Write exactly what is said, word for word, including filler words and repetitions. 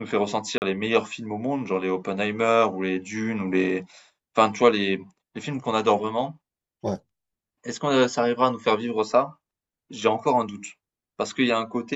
nous fait ressentir les meilleurs films au monde, genre les Oppenheimer ou les Dune ou les, enfin tu vois les les films qu'on adore vraiment. Ouais. Est-ce qu'on ça arrivera à nous faire vivre ça? J'ai encore un doute parce qu'il y a un côté